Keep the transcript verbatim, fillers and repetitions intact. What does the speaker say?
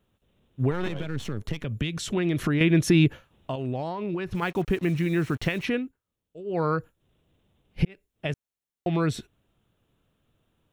Where are they right. better served? Take a big swing in free agency along with Michael Pittman Junior's retention, or hit as homers